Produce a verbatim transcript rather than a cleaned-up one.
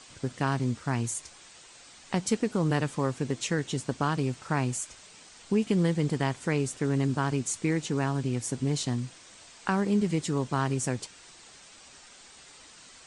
with God in Christ. A typical metaphor for the church is the body of Christ. We can live into that phrase through an embodied spirituality of submission. Our individual bodies are t-